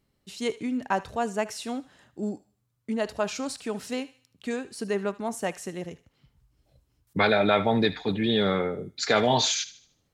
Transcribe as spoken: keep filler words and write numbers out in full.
une à trois actions ou une à trois choses qui ont fait que ce développement s'est accéléré? Bah, la, la vente des produits, euh, parce qu'avant, je,